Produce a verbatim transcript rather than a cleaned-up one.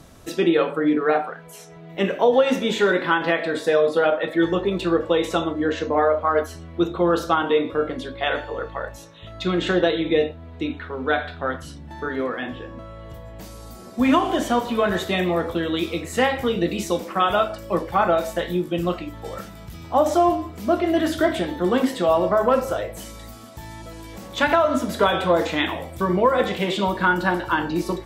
this video for you to reference. And always be sure to contact your sales rep if you're looking to replace some of your Shibara parts with corresponding Perkins or Caterpillar parts to ensure that you get the correct parts for your engine. We hope this helped you understand more clearly exactly the diesel product or products that you've been looking for. Also, look in the description for links to all of our websites. Check out and subscribe to our channel for more educational content on diesel